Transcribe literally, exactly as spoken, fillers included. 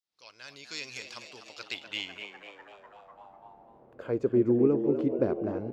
ก่อนหน้านี้ก็ยังเห็นทำตัวปกติดีใครจะไปรู้แล้วเขาคิดแบบนั้น